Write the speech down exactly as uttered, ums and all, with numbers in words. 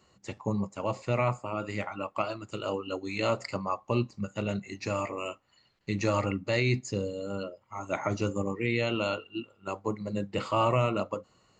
تكون متوفرة، فهذه على قائمة الأولويات. كما قلت مثلا إيجار إيجار البيت، هذا حاجة ضرورية، لابد من ادخاره، لابد